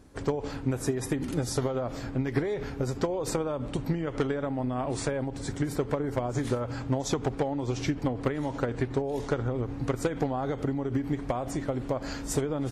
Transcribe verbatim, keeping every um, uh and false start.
To na cesti seveda ne gre, zato seveda tudi mi apeliramo na vse motocikliste v prvi fazi, da nosijo popolno zaščitno opremo, kajti to kar precej pomaga pri morebitnih padcih ali pa seveda ne